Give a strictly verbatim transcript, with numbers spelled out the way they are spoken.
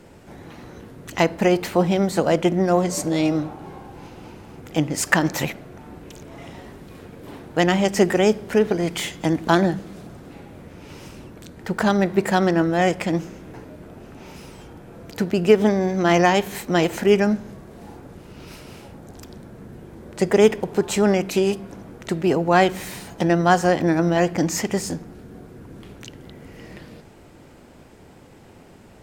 I prayed for him, so I didn't know his name in his country. When I had the great privilege and honor to come and become an American, to be given my life, my freedom, the great opportunity to be a wife and a mother and an American citizen.